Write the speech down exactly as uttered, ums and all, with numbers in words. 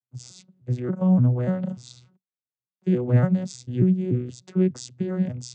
This is your own awareness. The awareness you use to experience